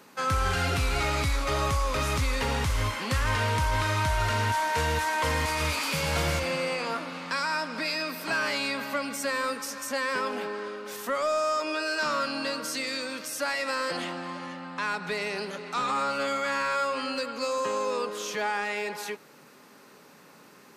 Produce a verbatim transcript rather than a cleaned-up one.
Town to town, from London to Taiwan, I've been all around the globe trying to